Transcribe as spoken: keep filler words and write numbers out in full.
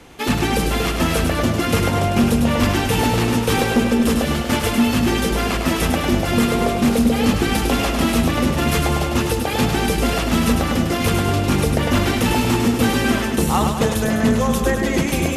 Aunque lejos de ti